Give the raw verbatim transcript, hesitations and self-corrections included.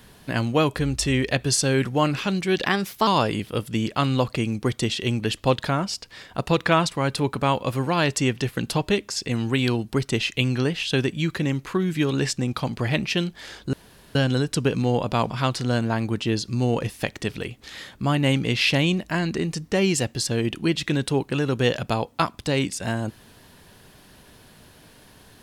And welcome to episode one hundred five of the Unlocking British English podcast, a podcast where I talk about a variety of different topics in real British English so that you can improve your listening comprehension, learn a little bit more about how to learn languages more effectively. My name is Shane, and in today's episode we're just going to talk a little bit about updates and